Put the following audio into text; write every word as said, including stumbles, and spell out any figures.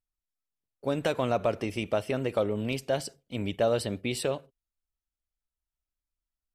Cuenta con la participación de columnistas invitados en piso